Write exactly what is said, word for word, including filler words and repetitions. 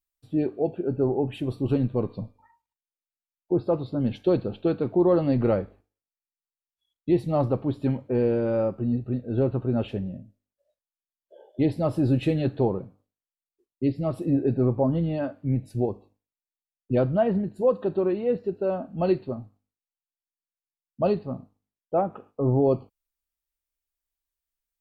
этого общего служения Творцу. Какой статус она имеет? Что это? Что это? Какую роль она играет? Есть у нас, допустим, э, жертвоприношение. Есть у нас изучение Торы. Есть у нас это выполнение мицвот. И одна из мицвот, которая есть, это молитва. Молитва. Так, вот.